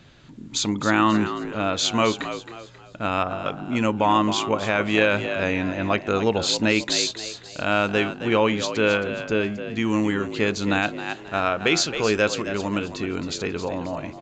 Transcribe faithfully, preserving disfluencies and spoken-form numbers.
some ground uh, smoke, uh, you know, bombs, what have you, and, and like the little snakes uh, they we all used to, to do when we were kids and that. Uh, basically, that's what you're limited to in the state of Illinois.